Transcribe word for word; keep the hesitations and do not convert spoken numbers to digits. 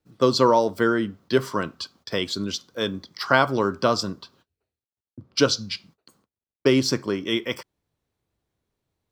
those are all very different takes, and there's and Traveler doesn't just basically it, it